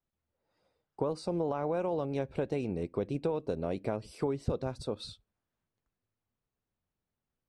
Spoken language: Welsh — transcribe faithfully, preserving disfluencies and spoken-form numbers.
Gwelsom lawer o longiau Prydeinig wedi dod yno i gael llwyth o datws.